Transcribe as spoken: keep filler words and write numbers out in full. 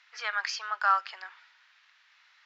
Максима Галкина.